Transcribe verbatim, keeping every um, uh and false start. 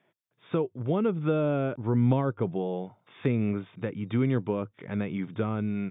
So one of the remarkable things that you do in your book and that you've done